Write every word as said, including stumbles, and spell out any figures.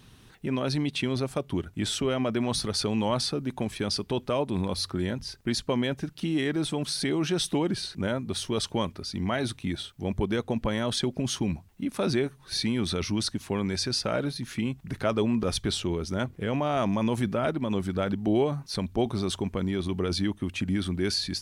e nós emitimos a fatura. Isso é uma demonstração nossa de confiança total dos nossos clientes, principalmente que eles vão ser os gestores, né, das suas contas, e mais do que isso, vão poder acompanhar o seu consumo e fazer, sim, os ajustes que foram necessários, enfim, de cada uma das pessoas, né? É uma, uma novidade, uma novidade boa, são poucas as companhias do Brasil que utilizam desse sistema